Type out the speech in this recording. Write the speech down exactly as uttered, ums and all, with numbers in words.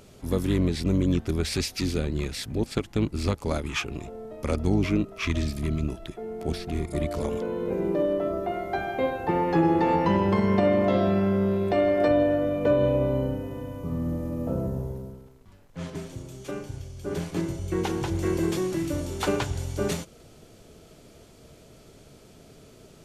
во время знаменитого состязания с Моцартом за клавишами. Продолжим через две минуты после рекламы.